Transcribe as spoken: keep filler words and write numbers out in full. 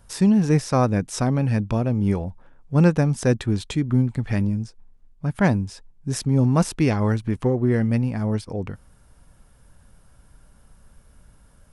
Soon as they saw that Simon had bought a mule, one of them said to his two boon companions, "My friends, this mule must be ours before we are many hours older."